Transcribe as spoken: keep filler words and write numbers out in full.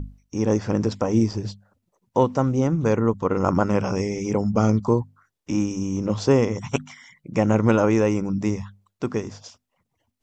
ir a diferentes países. O también verlo por la manera de ir a un banco y, no sé, ganarme la vida ahí en un día. ¿Tú qué dices?